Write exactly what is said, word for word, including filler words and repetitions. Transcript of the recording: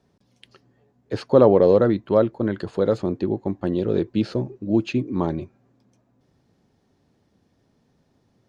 Es colaborador habitual con el que fuera su antiguo compañero de piso Gucci Mane.